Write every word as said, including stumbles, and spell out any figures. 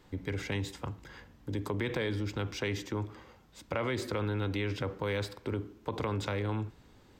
i pierwszeństwa. Gdy kobieta jest już na przejściu, z prawej strony nadjeżdża pojazd, który potrąca ją